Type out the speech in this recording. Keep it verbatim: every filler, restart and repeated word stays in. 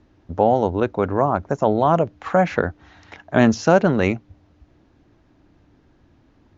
ball of liquid rock. That's a lot of pressure. And suddenly,